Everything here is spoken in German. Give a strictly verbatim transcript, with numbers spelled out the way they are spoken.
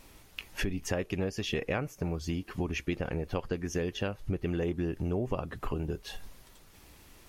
Für die zeitgenössische ernste Musik wurde später eine Tochtergesellschaft mit dem Label Nova gegründet.